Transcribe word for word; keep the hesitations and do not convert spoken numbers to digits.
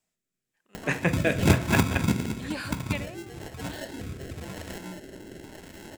No, yo creo.